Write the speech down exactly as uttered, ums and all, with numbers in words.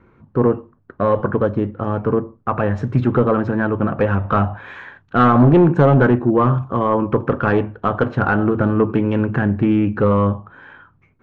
turut uh, berduka cita, uh, turut apa ya sedih juga kalau misalnya lu kena P H K. Uh, mungkin saran dari gua uh, untuk terkait uh, kerjaan lu dan lu pingin ganti ke